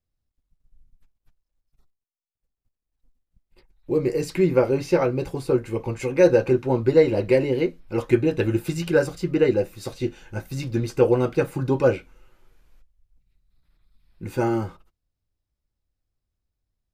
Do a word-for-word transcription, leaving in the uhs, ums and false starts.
Ouais, mais est-ce qu'il va réussir à le mettre au sol? Tu vois, quand tu regardes à quel point Bella il a galéré, alors que Bella, t'as vu le physique qu'il a sorti. Bella, il a fait sorti un physique de Mister Olympia full dopage. Il fait un.